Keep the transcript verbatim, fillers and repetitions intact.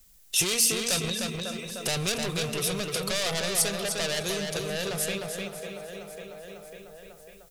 Sí, sí, también, también, también, porque incluso me toca bajar al centro a pagar el internet de la fe.